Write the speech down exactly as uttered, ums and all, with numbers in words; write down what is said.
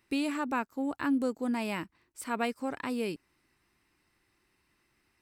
बे हाबाखौ आंबो गनाया, साबायखर आयै.